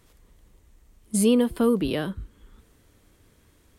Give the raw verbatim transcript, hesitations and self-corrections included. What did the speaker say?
Xenophobia.